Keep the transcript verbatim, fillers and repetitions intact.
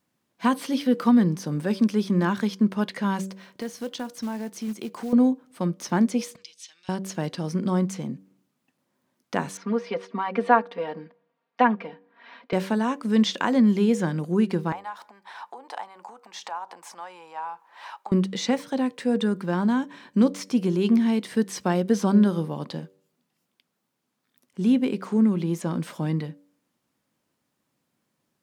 Herzlich willkommen zum wöchentlichen Nachrichtenpodcast des Wirtschaftsmagazins Econo vom zwanzigsten Dezember zweitausendneunzehn. Das muss jetzt mal gesagt werden. Danke. Der Verlag wünscht allen Lesern ruhige Weihnachten und einen guten Start ins neue Jahr. Und Chefredakteur Dirk Werner nutzt die Gelegenheit für zwei besondere Worte. Liebe Econo-Leser und Freunde,